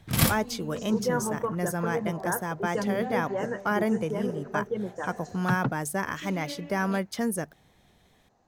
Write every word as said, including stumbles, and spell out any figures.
ƙwacewa 'yancinsa na zama ɗan ƙasa ba tare da ƙwaƙƙwaran dalili ba, haka kuma ba za a hana shi damar canza